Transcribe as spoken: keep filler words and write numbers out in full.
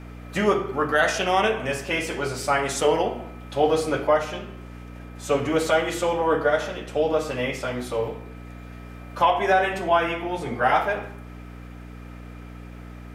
do a regression on it. In this case, it was a sinusoidal. Told us in the question. So do a sinusoidal regression. It told us an A sinusoidal. Copy that into y equals and graph it.